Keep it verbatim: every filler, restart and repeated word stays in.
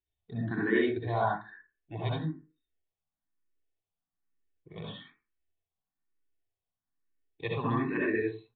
انت اللعيب بتاعك مهاجم؟ ماشي. يا طب ما انت قال لسه.